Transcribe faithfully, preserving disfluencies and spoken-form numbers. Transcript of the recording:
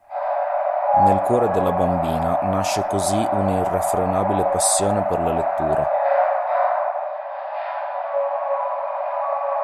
Nel cuore della bambina nasce così un'irrefrenabile passione per la lettura.